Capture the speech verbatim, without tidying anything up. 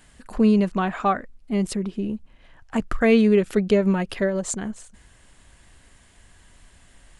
"Queen of my heart," answered he, "I pray you to forgive my carelessness."